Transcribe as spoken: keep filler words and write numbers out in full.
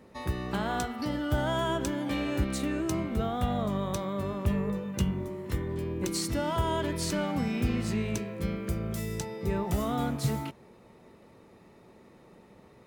I've been loving you too long. It started so easy. You want to